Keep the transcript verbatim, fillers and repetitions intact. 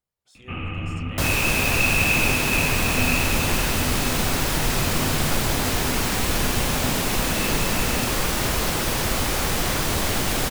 here with us today.